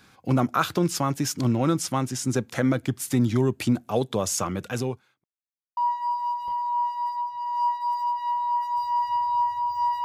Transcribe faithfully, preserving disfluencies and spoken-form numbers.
Und am achtundzwanzigsten und neunundzwanzigsten September gibt es den European Outdoor Summit. Also